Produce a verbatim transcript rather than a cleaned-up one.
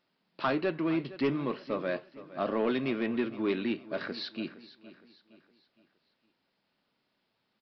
Paid â dweud dim wrtho fe ar ôl i ni fynd i'r gwely a chysgu.